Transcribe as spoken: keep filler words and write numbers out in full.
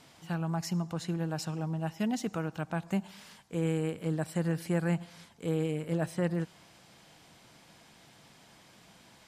lo máximo posible las aglomeraciones y, por otra parte, eh, el hacer el cierre, eh, el hacer el